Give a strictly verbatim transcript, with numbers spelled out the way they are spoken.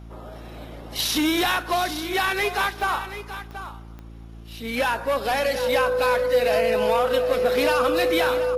शिया को शिया नहीं काटता, शिया को गैर शिया काटते रहे। मौर्य को जखीरा हमने दिया।